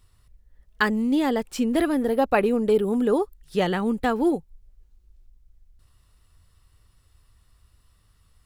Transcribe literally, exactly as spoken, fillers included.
అన్నీ అలా చిందరవందరగా పడి ఉండే రూమ్లో ఎలా ఉంటావు?